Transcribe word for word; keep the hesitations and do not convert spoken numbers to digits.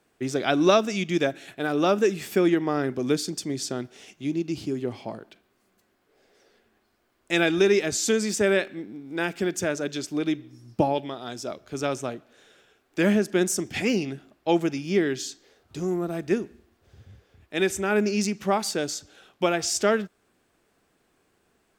He's like, I love that you do that, and I love that you fill your mind, but listen to me, son. You need to heal your heart. And I literally, as soon as he said it, Nat can attest, I just literally bawled my eyes out because I was like, there has been some pain over the years doing what I do. And it's not an easy process, but I started